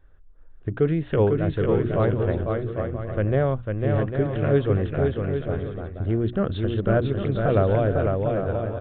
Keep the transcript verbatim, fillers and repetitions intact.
The goody thought that a very fine thing, for now for now he had good clothes on his back, and he was not such a bad looking fellow either.